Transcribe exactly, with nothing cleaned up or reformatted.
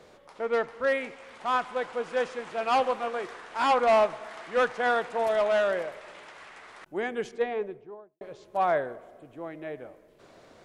to their pre-conflict positions and ultimately out of your territorial area. We understand that Georgia aspires to join NATO.